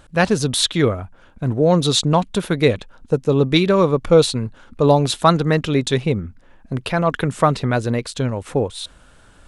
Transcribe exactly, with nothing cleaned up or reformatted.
That is obscure, and warns us not to forget that the libido of a person belongs fundamentally to him, and cannot confront him as an external force.